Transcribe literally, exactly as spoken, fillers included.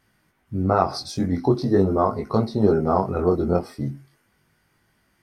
Mars subit quotidiennement et continuellement la loi de Murphy.